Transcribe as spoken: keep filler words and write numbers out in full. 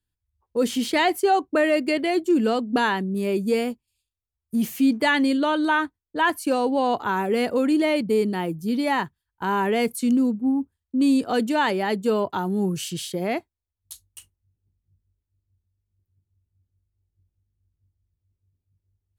Òṣìṣẹ́ tí ó perégedé jùlọ gba àmì ẹ̀yẹ ìfidánilọ́lá láti ọwọ́ Ààrẹ orílẹ̀-èdè Nàìjíríà Ààrẹ Tinubu ní ọjọ́ àyájọ́ àwọn òṣìṣẹ́.